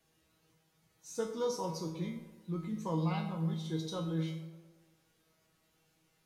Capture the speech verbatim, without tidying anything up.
Settlers also came, looking for land on which to establish